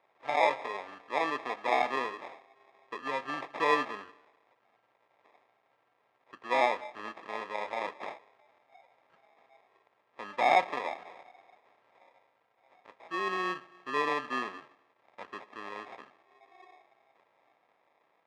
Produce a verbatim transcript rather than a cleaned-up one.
Martha, his youngest daughters, but yet he's chosen to dwell in each one of our hearts. And Batra, a teeny little bee of his creation.